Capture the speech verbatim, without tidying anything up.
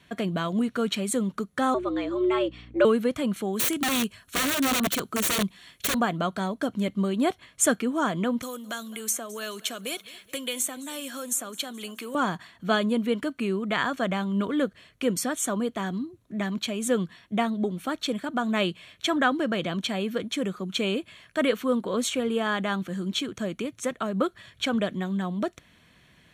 cảnh báo nguy cơ cháy rừng cực cao vào ngày hôm nay đối với thành phố Sydney với hơn năm triệu cư dân. Trong bản báo cáo cập nhật mới nhất, Sở Cứu hỏa Nông thôn bang New South Wales cho biết, tính đến sáng nay hơn sáu trăm lính cứu hỏa và nhân viên cấp cứu đã và đang nỗ lực kiểm soát sáu mươi tám đám cháy rừng đang bùng phát trên khắp bang này, trong đó mười bảy đám cháy vẫn chưa được khống chế. Các địa phương của Australia đang phải hứng chịu thời tiết rất oi bức trong đợt nắng nóng bất